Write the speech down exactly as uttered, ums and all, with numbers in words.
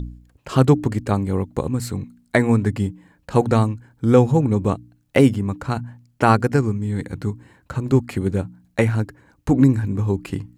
ꯊꯥꯗꯣꯛꯄꯒꯤ ꯇꯥꯡ ꯌꯧꯔꯛꯄ ꯑꯃꯁꯨꯡ ꯑꯩꯉꯣꯟꯗꯒꯤ ꯊꯧꯗꯥꯡ ꯂꯧꯍꯧꯅꯕ ꯑꯩꯒꯤ ꯃꯈꯥ ꯇꯥꯒꯗꯕ ꯃꯤꯑꯣꯏ ꯑꯗꯨ ꯈꯪꯗꯣꯛꯈꯤꯕꯗ ꯑꯩꯍꯥꯛ ꯄꯨꯛꯅꯤꯡ ꯍꯟꯕ ꯍꯧꯈꯤ ꯫